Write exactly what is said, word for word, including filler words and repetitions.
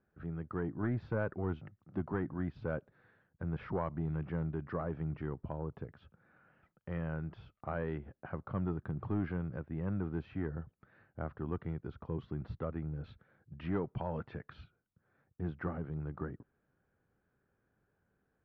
Between the Great Reset, or is the Great Reset and the Schwabian agenda driving geopolitics? And I have come to the conclusion at the end of this year, after looking at this closely and studying this, geopolitics is driving the Great